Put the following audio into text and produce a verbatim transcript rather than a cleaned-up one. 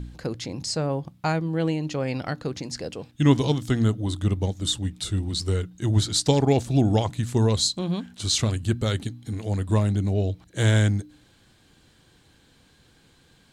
coaching. So I'm really enjoying our coaching schedule. You know, the other thing that was good about this week too was that it was it started off a little rocky for us, mm-hmm. just trying to get back in, in, on a grind and all. And